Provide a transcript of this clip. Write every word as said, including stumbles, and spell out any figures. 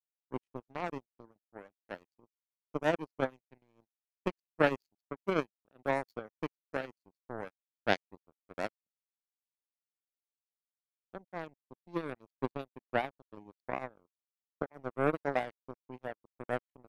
which was not influenced world prices. So that is going to mean fixed prices for goods and also fixed prices for factors of production. Sometimes the theorem is presented graphically as follows. So on the vertical axis, we have the production of